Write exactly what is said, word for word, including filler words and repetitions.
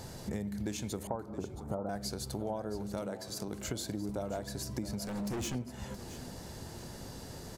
in conditions of hardship, without access to water, without access to electricity, without access to decent sanitation.